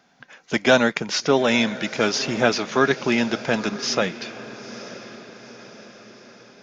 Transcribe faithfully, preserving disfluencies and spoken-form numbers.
The gunner can still aim because he has a vertically independent sight.